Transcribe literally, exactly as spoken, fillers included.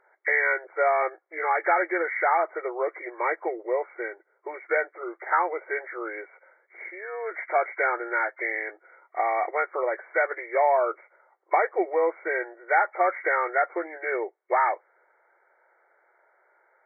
And, um, you know, I got to give a shout out to the rookie, Michael Wilson, who's been through countless injuries. Huge touchdown in that game. Uh, went for like seventy yards. Michael Wilson, that touchdown, that's when you knew, wow,